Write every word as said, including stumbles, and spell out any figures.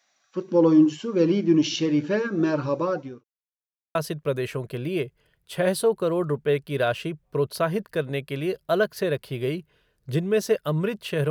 futbol oyuncusu Velidun Şerif'e merhaba diyor. शासित प्रदेशों के लिए छह सौ करोड़ रुपए की राशि प्रोत्साहित करने के लिए अलग से रखी गई, जिनमें से अमृत शहरों